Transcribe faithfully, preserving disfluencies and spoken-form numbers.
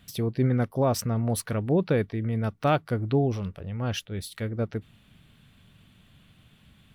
Вот именно классно мозг работает, именно так, как должен, понимаешь? То есть, когда ты